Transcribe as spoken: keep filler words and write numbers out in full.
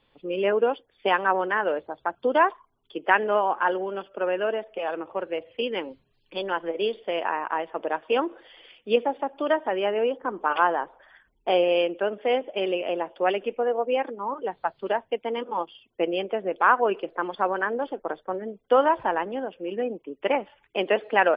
mil euros, se han abonado esas facturas, quitando algunos proveedores que a lo mejor deciden en no adherirse a, a esa operación, y esas facturas a día de hoy están pagadas. Eh, entonces, el, el actual equipo de gobierno, las facturas que tenemos pendientes de pago y que estamos abonando se corresponden todas al año dos mil veintitrés. Entonces, claro,